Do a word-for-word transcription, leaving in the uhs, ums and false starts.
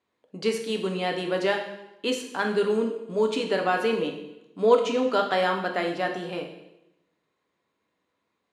جس کی بنیادی وجہ اس اندرون موچی دروازے میں مورچیوں کا قیام بتائی جاتی ہے۔